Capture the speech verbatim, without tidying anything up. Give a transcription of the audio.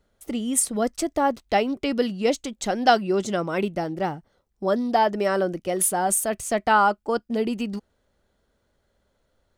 ಮೇಸ್ತ್ರಿ ಸ್ವಚ್ಛತಾದ್ ಟೈಮ್‌ಟೇಬಲ್ ಎಷ್ಟ್ ಛಂದಾಗ್ ಯೋಜ್ನಾ ಮಾಡಿದ್ದಾ ಅಂದ್ರ ಒಂದಾದ್ ಮ್ಯಾಲೊಂದ್ ಕೆಲ್ಸಾ ಸಟಾಸಟಾ ಆಕ್ಕೋತ್ ನಡೀತಿದ್ವು.